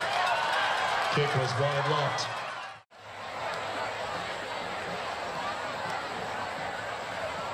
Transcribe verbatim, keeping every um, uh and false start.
Kick was wide left.